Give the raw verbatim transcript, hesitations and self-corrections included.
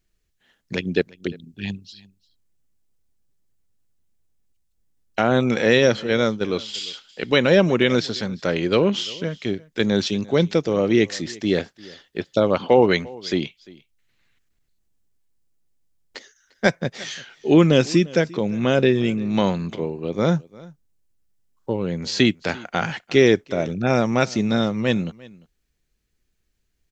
La independencia. Ah, ellas eran de los... eh, Bueno, ella murió en el sesenta y dos, o sea que en el cincuenta todavía existía. Estaba joven, sí. Una cita con Marilyn Monroe, ¿verdad? Jovencita. Ah, ¿qué tal? Nada más y nada menos.